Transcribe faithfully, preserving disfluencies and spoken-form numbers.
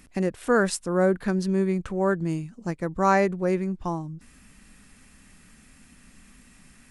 and at first the road comes moving toward me like a bride waving palms.